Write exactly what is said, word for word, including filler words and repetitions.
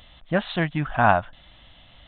Yes, sir, you have.